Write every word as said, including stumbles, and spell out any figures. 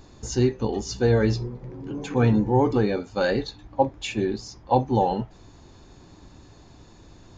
Sepals varies between broadly ovate, obtuse, oblong.